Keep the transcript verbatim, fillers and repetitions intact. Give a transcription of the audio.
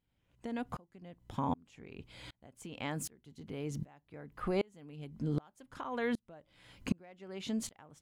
than a coconut palm tree? That's the answer to today's backyard quiz, and we had lots of callers, but congratulations to Alistair